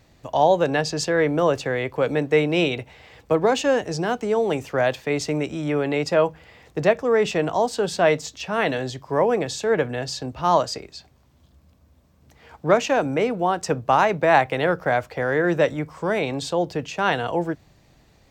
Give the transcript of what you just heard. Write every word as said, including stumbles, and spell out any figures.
all the necessary military equipment they need. But Russia is not the only threat facing the E U and NATO. The declaration also cites China's growing assertiveness and policies. Russia may want to buy back an aircraft carrier that Ukraine sold to China over